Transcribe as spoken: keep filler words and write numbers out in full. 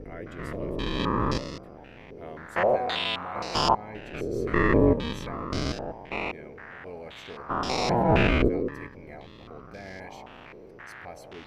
I just left um, something modify just to see if it sound, you know, a little extra without taking out the whole dash. It's possibly